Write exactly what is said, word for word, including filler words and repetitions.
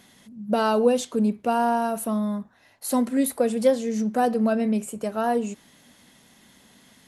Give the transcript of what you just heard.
Bah ouais, je connais pas, enfin, sans plus quoi. Je veux dire, je joue pas de moi-même, et cetera.